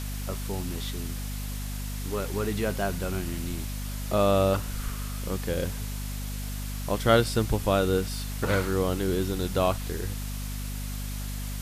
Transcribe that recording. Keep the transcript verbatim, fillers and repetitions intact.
a full mission. What What did you have to have done on your knee? Uh, okay. I'll try to simplify this for everyone who isn't a doctor.